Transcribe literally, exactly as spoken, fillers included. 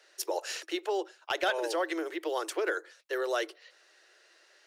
People, I got oh. into this argument with people on Twitter. They were like,